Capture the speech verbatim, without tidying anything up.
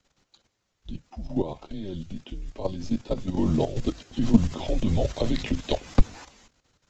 Les pouvoirs réels détenus par les États de Hollande évoluent grandement avec le temps.